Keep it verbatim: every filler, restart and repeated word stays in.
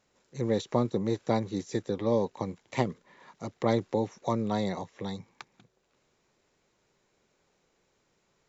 in response to Miz Tan he said the law of contempt applies both online and offline